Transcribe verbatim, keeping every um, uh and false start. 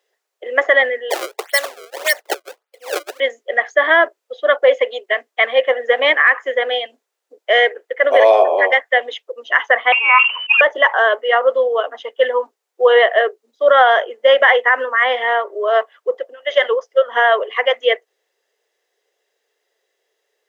مثلا الافلام بتبرز نفسها بصوره كويسه جدا. يعني هي كان زمان عكس زمان، كانوا بيركزوا حاجات مش مش احسن حاجه. دلوقتي لا، بيعرضوا مشاكلهم وبصوره ازاي بقى يتعاملوا معاها والتكنولوجيا اللي وصلوا لها والحاجات ديت.